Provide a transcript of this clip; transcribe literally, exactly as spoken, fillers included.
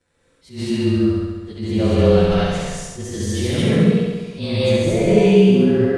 to the Video Advice. This is Jeremy, and today we're